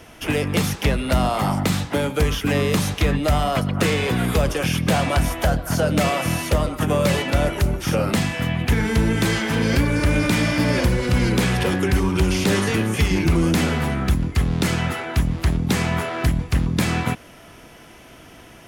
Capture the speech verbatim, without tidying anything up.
Вышли из кино, мы вышли из кино. Ты хочешь там остаться, но сон твой нарушен. Ты так любишь эти фильмы.